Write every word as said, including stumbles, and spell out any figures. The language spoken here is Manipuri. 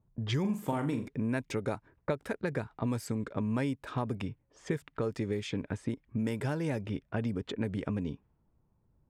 ꯓꯨꯝ ꯐꯥꯔꯃꯤꯡ ꯅꯠꯇ꯭ꯔꯒ ꯀꯛꯊꯠꯂꯒ ꯑꯃꯁꯨꯡ ꯃꯩ ꯊꯥꯕꯒꯤ ꯁꯤꯐꯠ ꯀꯜꯇꯤꯚꯦꯁꯟ ꯑꯁꯤ ꯃꯦꯘꯥꯂꯌꯥꯒꯤ ꯑꯔꯤꯕ ꯆꯠꯅꯕꯤ ꯑꯃꯅꯤ꯫